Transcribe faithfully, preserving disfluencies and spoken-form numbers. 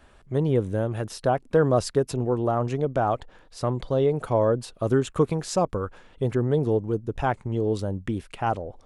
Many of them had stacked their muskets and were lounging about, some playing cards, others cooking supper, intermingled with the pack mules and beef cattle.